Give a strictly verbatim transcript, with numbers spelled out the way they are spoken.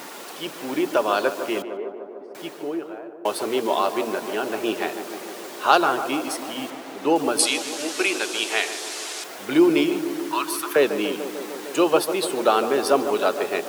की पूरी तवालत के लिए इसकी कोई गैर मौसमी मुआविन नदियाँ नहीं हैं। हालांकि इसकी दो मज़ीद ऊपरी नदी हैं, ब्लू नील और सफ़ेद नील, जो वस्ती सूडान में जम हो जाते हैं।